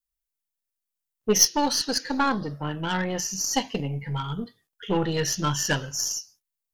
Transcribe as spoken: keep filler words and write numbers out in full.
His force was commanded by Marius' second-in-command, Claudius Marcellus.